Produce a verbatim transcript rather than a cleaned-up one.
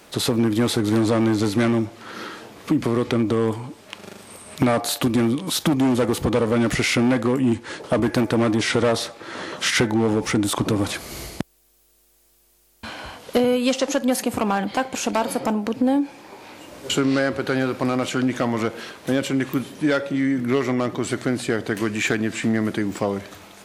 stosowny wniosek związany ze zmianą i powrotem do nad studium, studium zagospodarowania przestrzennego i aby ten temat jeszcze raz szczegółowo przedyskutować. Yy, jeszcze przed wnioskiem formalnym, tak? Proszę bardzo, pan Budny. Miałem pytanie do pana naczelnika może. Panie naczelniku, jakie grożą nam konsekwencje, jak tego dzisiaj nie przyjmiemy tej uchwały?